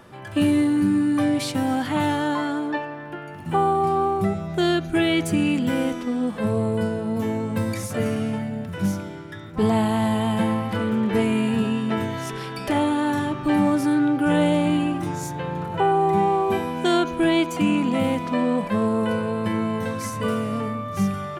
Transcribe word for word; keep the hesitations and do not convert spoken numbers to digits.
You shall have all the pretty little horses, black and bays, dapples and greys, all the pretty little horses.